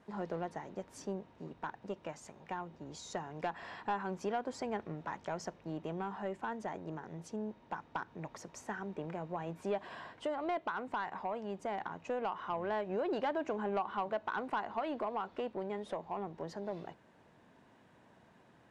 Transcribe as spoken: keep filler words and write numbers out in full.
去到咧就係一千二百億嘅成交以上㗎。誒恆指咧都升緊五百九十二點啦，去翻就係二萬五千八百六十三點嘅位置啊。仲有咩板塊可以即係啊追落後咧？如果而家都仲係落後嘅板塊，可以講話基本因素可能本身都唔係